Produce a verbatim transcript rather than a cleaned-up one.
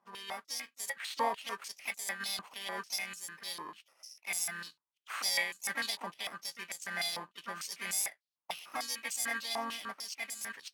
I mean, that's Star Trek's X-Men core things improved, and so I think that's important for people to know, because if you're not one hundred percent enjoying it in the first couple of minutes,